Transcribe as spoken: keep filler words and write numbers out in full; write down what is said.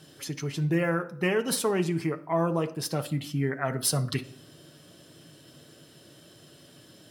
situation. There, there, the stories you hear are like the stuff you'd hear out of some